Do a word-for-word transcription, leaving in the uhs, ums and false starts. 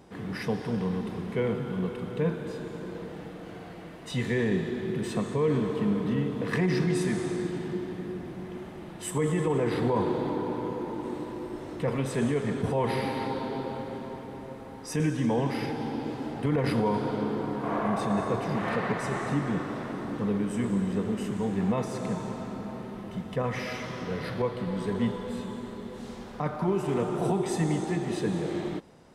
que nous chantons dans notre cœur, dans notre tête, tiré de saint Paul qui nous dit « Réjouissez-vous, soyez dans la joie, car le Seigneur est proche. » C'est le dimanche de la joie, même si ce n'est pas toujours très perceptible, dans la mesure où nous avons souvent des masques qui cachent la joie qui nous habite, à cause de la proximité du Seigneur.